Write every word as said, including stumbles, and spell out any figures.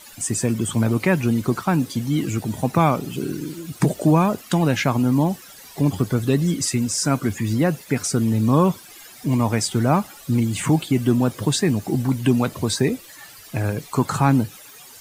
c'est celle de son avocat, Johnny Cochran, qui dit « Je comprends pas, je... pourquoi tant d'acharnement contre Puff Daddy ? C'est une simple fusillade, personne n'est mort, on en reste là, mais il faut qu'il y ait deux mois de procès. » Donc au bout de deux mois de procès, euh, Cochran